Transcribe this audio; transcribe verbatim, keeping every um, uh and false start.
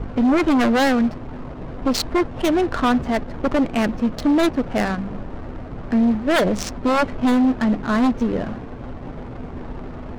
and moving around, his foot came in contact with an empty tomato can, and this gave him an idea.